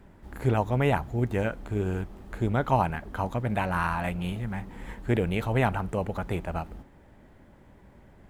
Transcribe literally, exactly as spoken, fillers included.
คือเราก็ไม่อยากพูดเยอะคือคือเมื่อก่อนอ่ะเขาก็เป็นดาราอะไรอย่างงี้ใช่ไหมคือเดี๋ยวนี้เขาพยายามทำตัวปกติแต่แบบ